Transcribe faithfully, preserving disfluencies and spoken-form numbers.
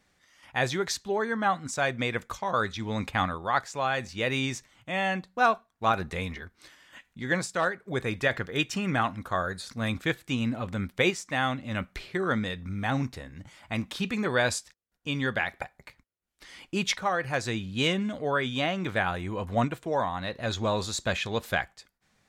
As you explore your mountainside made of cards, you will encounter rock slides, yetis, and, well, a lot of danger. You're going to start with a deck of eighteen mountain cards, laying fifteen of them face down in a pyramid mountain, and keeping the rest in your backpack. Each card has a yin or a yang value of one to four on it, as well as a special effect.